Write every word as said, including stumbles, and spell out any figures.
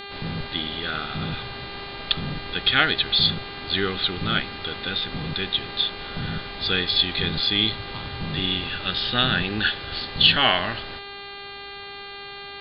the uh, the characters zero through nine, the decimal digit. So as you can see, the assigned char